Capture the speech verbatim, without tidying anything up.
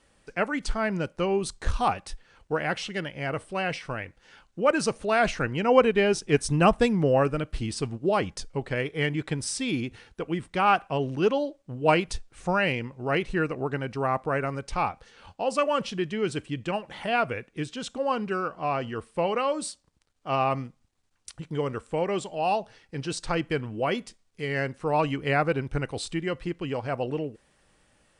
Every time that those cut, we're actually going to add a flash frame. What is a flash frame? You know what it is? It's nothing more than a piece of white, okay? And you can see that we've got a little white frame right here that we're going to drop right on the top. All I want you to do is, if you don't have it, is just go under uh, your photos. Um, you can go under Photos All and just type in white. And for all you Avid and Pinnacle Studio people, you'll have a little